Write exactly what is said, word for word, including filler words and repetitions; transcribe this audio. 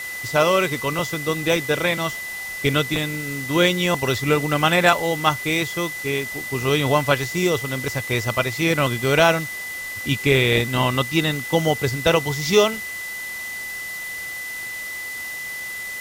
que conocen dónde hay terrenos que no tienen dueño, por decirlo de alguna manera, o más que eso, que cuyos dueños o han fallecido, son empresas que desaparecieron o que quebraron y que no, no tienen cómo presentar oposición.